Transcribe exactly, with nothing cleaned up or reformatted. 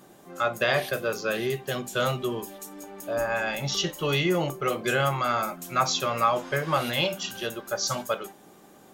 há décadas aí tentando é, instituir um programa nacional permanente de educação para o